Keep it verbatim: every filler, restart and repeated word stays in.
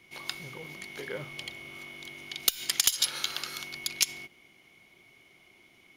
I'll go bigger.